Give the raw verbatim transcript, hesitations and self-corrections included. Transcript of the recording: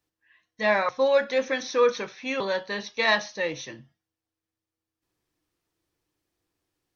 There are four different sorts of fuel at this gas station.